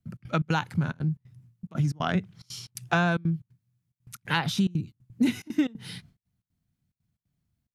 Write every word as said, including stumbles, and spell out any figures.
a black man, but he's white. Um, actually,